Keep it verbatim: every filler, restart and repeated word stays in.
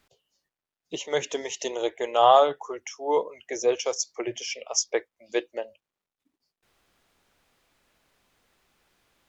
Ich möchte mich den regional-, kultur- und gesellschaftspolitischen Aspekten widmen.